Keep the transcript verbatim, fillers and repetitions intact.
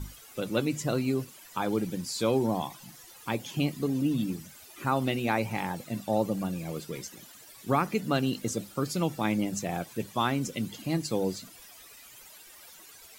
But let me tell you, I would have been so wrong. I can't believe how many I had and all the money I was wasting. Rocket Money is a personal finance app that finds and cancels